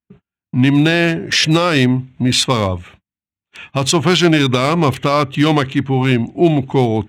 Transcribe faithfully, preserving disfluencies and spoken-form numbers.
נמנה שניים מספריו. הצופה שנרדם, הפתעת יום הכיפורים ומקורותיו,